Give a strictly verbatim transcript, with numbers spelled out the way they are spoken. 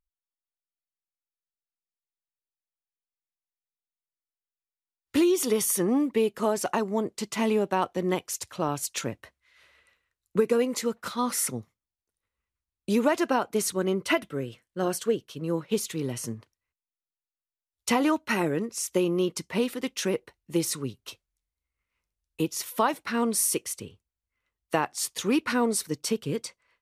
Please listen, because I want to tell you about the next class trip. We're going to a castle. You read about this one in Tedbury last week in your history lesson. Tell your parents they need to pay for the trip this week. It's five pounds sixty. That's three pounds for the ticket